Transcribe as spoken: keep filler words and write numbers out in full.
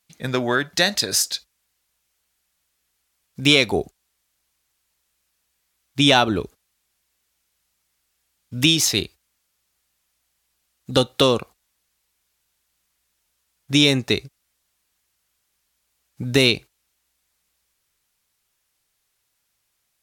in the word dentist. Diego. Diablo. Dice. Doctor. Diente. De.